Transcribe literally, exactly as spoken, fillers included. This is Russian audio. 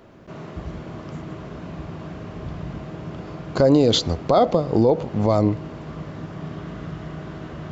конечно папа лоп ван